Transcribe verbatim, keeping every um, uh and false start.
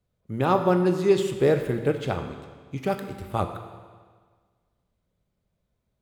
مےٚ آو ونٛنہٕ زِ سپیر فلٹر چھِ آمٕتۍ، یہِ چھُ اکھ اتفاق۔